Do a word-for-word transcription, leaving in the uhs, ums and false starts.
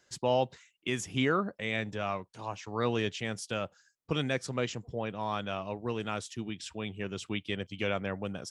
baseball is here. And uh, gosh, really a chance to put an exclamation point on uh, a really nice two week swing here this weekend if you go down there and win that